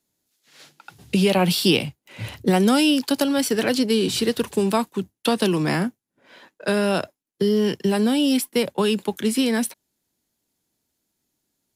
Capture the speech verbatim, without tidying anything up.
ierarhie. La noi toată lumea se trage de șireturi cumva cu toată lumea. La noi este o ipocrizie în asta.